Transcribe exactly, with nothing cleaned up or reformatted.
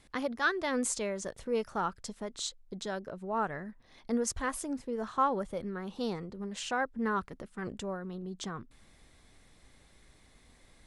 I had gone downstairs at three o'clock to fetch a jug of water, and was passing through the hall with it in my hand when a sharp knock at the front door made me jump.